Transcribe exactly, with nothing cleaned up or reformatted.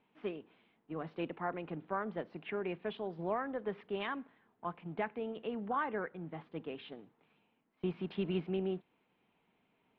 The U S State Department confirms that security officials learned of the scam while conducting a wider investigation. C C T V's Mimi